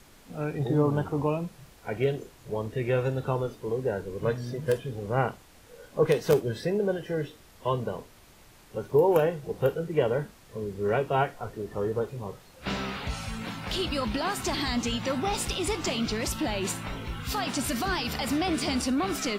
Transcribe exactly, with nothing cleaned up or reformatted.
uh, into Ooh. your Necrogolem. Again, one to give in the comments below, guys. I would like mm. to see pictures of that. Okay, so we've seen the miniatures unbuilt. Let's go away, we'll put them together, and we'll be right back after we tell you about some hubs. Keep your blaster handy, the West is a dangerous place. Fight to survive as men turn to monsters.